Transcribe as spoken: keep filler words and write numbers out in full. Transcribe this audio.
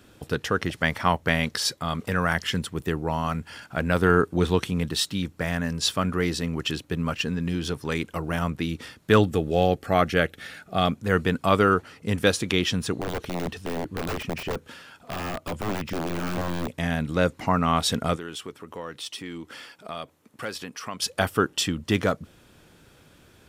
the Turkish bank Halkbank's um, interactions with Iran. Another was looking into Steve Bannon's fundraising, which has been much in the news of late around the Build the Wall project. Um, there have been other investigations that were looking into the relationship uh, of Rudy Giuliani and Lev Parnas and others with regards to uh, President Trump's effort to dig up